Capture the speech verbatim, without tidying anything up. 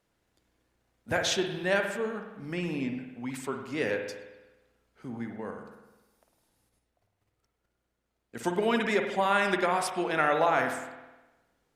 That should never mean we forget who we were. If we're going to be applying the gospel in our life,